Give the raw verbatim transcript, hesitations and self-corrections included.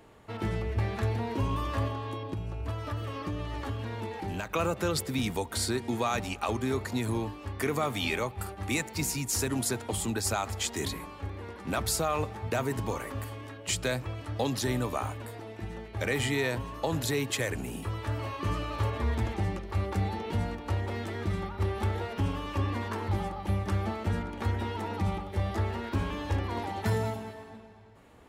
Nakladatelství Voxy uvádí audioknihu Krvavý rok pět tisíc sedm set osmdesát čtyři. Napsal David Borek. Čte Ondřej Novák. Režie Ondřej Černý.